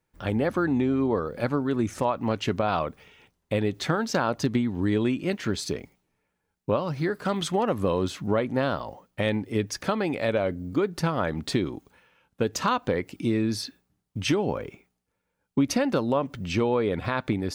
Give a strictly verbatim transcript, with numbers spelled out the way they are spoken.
I never knew or ever really thought much about, and it turns out to be really interesting. Well, here comes one of those right now, and it's coming at a good time, too. The topic is joy. We tend to lump joy and happiness